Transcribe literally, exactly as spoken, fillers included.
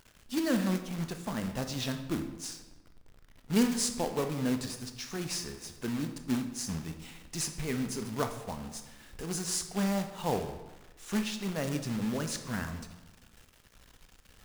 Do you know how we came to find Daddy Jacques' boots? Near the spot where we noticed the traces of the neat boots and the disappearance of the rough ones, there was a square hole, freshly made in the moist ground.